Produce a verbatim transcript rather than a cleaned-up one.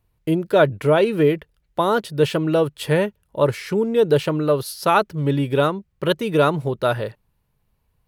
इनका dry wait पाँच दशमलव छः और शून्य दशमलव सात मिलीग्राम प्रति ग्राम होता है।